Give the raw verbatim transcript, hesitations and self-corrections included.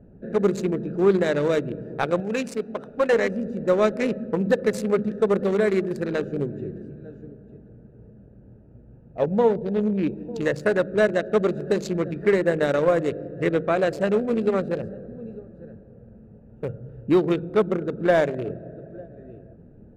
قبر سیمټي کول ناروا دي. هغه مولوي صاحب په خپله راځي چې دوا کوي همدغه سیمټي قبر ته ولاړ یې د سره لاسونه وچوي او ما ورته نه ووي چې دا ستا د پلار دا قبر چې ته سیمټي کړی دا ناروا دی دی به په الله سره ومني زما سره یو خو قبر د پلار دی